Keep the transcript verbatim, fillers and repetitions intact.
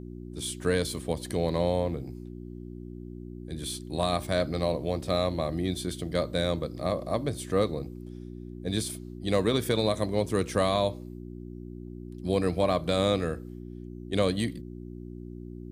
the stress of what's going on and and just life happening all at one time. My immune system got down, but I, I've been struggling and just, you know, really feeling like I'm going through a trial, wondering what I've done, or, you know, you